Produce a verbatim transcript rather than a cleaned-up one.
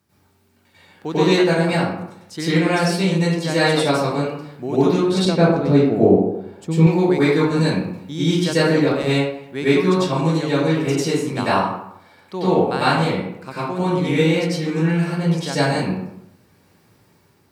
보도에 따르면 질문할 수 있는 기자의 좌석은 모두 표시가 붙어있고 중국 외교부는 이 기자들 옆에 외교 전문 인력을 배치했습니다. 또 만일 각본 이외의 질문을 하는 기자는